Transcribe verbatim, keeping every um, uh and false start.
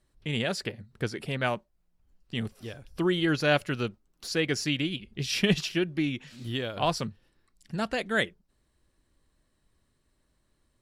N E S game because it came out, you know, th- yeah. three years after the Sega C D. It should, it should be yeah. awesome. Not that great.